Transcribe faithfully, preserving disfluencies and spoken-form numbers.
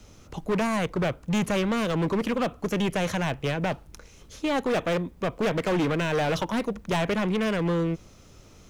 พอกูได้กูแบบดีใจมากอะมึงก็ไม่คิดว่าแบบกูจะดีใจขนาดเนี้ยแบบเฮียกูอยากไปแบบกูอยากไปเกาหลีมานานแล้วแล้วเขาก็ให้กูย้ายไปทำที่นั่นอะมึง